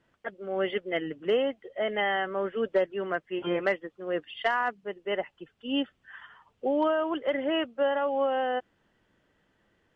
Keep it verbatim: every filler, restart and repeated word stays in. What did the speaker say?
قدموا واجبنا للبلاد. أنا موجودة اليوم في مجلس نواب الشعب، البارح كيف كيف، والإرهاب راهو